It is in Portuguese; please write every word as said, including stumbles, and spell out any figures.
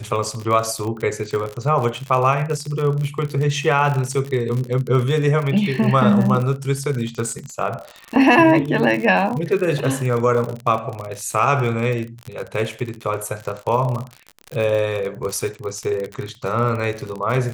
falando sobre o açúcar, aí você chegou e falou assim, ah, eu vou te falar ainda sobre o biscoito recheado, não sei o quê. Eu, eu, eu vi ali realmente uma, uma nutricionista, assim, sabe? Que E legal. muitas das, assim, agora um papo mais sábio, né, e, e até espiritual de certa forma, é, você que você é cristã, né, e tudo mais,